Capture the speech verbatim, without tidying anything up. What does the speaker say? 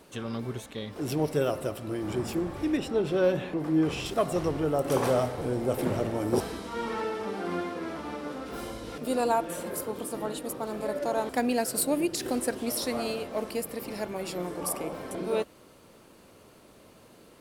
zielonogórskiej. Złote lata w moim życiu i myślę, że również bardzo dobre lata dla, dla Filharmonii. Wiele lat współpracowaliśmy z panem dyrektorem. Kamila Sosłowicz, koncertmistrzyni Orkiestry Filharmonii Zielonogórskiej. Były